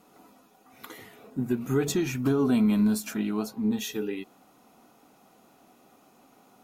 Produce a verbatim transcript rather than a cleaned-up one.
The British building industry was initially